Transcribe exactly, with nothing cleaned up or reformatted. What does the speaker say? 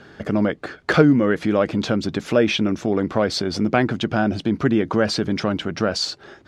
economic coma, if you like, in terms of deflation and falling prices. And the Bank of Japan has been pretty aggressive in trying to address